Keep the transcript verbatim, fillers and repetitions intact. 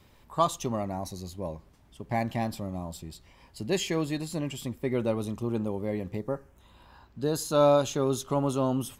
cross-tumor analysis as well, so pan-cancer analyses. So this shows you, this is an interesting figure that was included in the ovarian paper. This uh, shows chromosomes